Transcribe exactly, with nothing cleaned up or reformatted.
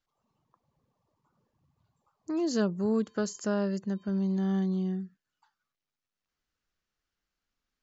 Не забудь поставить напоминание.